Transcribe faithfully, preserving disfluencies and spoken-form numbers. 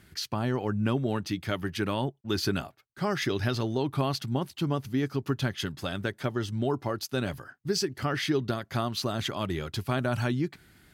Expire or no warranty coverage at all? Listen up. CarShield has a low-cost month-to-month vehicle protection plan that covers more parts than ever. Visit carshield dot com slash audio to find out how you can...